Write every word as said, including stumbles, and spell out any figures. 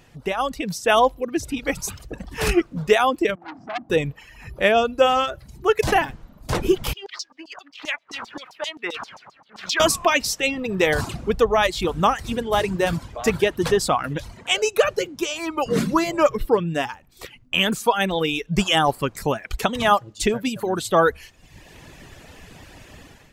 downed himself. One of his teammates downed him or something. And uh, look at that. He keeps the objective defended just by standing there with the riot shield, not even letting them to get the disarm. And he got the game win from that. And finally, the Alpha clip. Coming out two v four to start.